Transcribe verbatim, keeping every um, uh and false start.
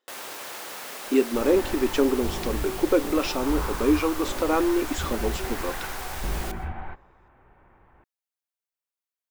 Jednoręki wyciągnął z torby kubek blaszany, obejrzał go starannie i schował z powrotem.